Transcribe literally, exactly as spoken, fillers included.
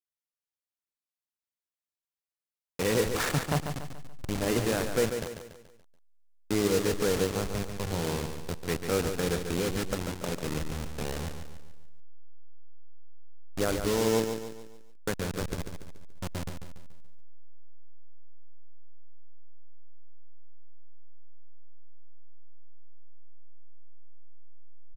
Eh, y nadie se da cuenta. Y después les pasan como sospechosos, pero si yo no están más baterías. Y algo, bueno,